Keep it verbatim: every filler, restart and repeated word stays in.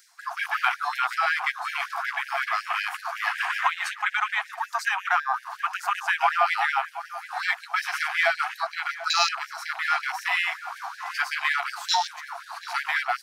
Oye, si primero que ¿cuántos sembramos? ¿Cuántas horas de van a llegar? Después se salía a las cuatro de la tarde, se salía a las cinco, se salía a las ocho, se salía a las